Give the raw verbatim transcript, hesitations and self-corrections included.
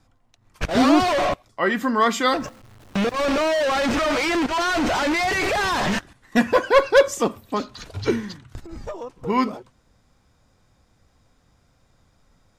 Hello? Are you from Russia? No, no, I'm from England, America! So fun. Who?